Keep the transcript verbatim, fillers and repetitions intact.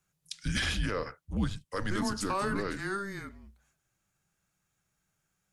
Yeah, well, I mean, they that's exactly right. They were tired of carrying